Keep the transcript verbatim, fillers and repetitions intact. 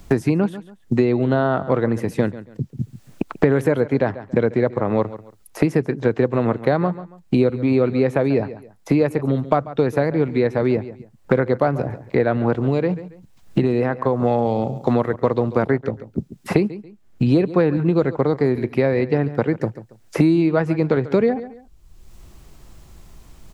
asesinos de una organización. Pero él se retira, se retira por amor. Sí, se te- retira por amor que ama y olvida, olvida esa vida. Sí, hace como un pacto de sangre y olvida esa vida. Pero ¿qué pasa? Que la mujer muere y le deja como, como recuerdo a un perrito. ¿Sí? Y él, pues, el único recuerdo que le queda de ella es el perrito. Sí, va siguiendo la historia.